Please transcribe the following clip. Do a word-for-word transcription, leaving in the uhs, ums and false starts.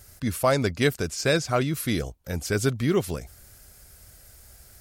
You find the gift that says how you feel and says it beautifully.